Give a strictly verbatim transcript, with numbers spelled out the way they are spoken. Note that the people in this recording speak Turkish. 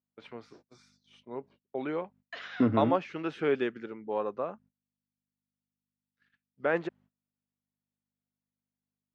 Saçmasız Snoop oluyor. Hı hı. Ama şunu da söyleyebilirim bu arada. Bence